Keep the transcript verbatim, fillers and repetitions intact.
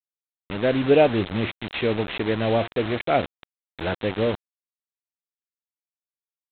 Nie daliby rady zmieścić się obok siebie na ławce wioślanej. Dlatego